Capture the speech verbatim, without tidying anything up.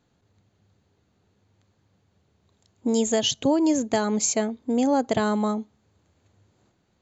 ни за что не сдамся мелодрама